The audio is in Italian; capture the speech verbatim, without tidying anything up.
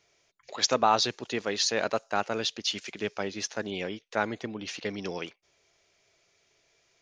Questa base poteva essere adattata alle specifiche dei paesi stranieri tramite modifiche minori.